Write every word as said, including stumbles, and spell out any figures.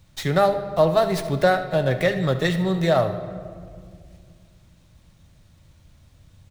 el va disputar en aquell mateix Mundial.